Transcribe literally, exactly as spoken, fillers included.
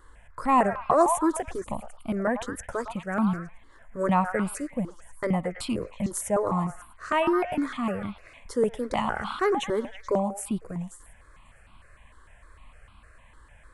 crowd of all sorts of people and merchants collected round him. One offered sequins, another two, and so on, higher and higher, till they came to a hundred gold sequins.